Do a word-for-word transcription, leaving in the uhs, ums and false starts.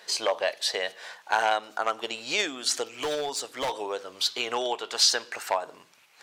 It's log x here, um, and I'm going to use the laws of logarithms in order to simplify them.